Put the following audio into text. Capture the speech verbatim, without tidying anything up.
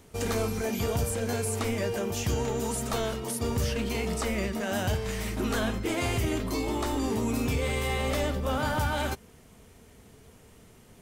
Утром прольется рассветом чувства, уснувшие где-то на берегу неба.